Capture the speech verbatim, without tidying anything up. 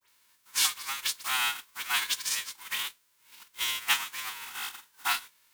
Само знам, че това веднага ще се изгори и няма да имам